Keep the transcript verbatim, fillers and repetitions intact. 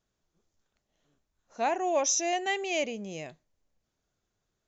хорошее намерение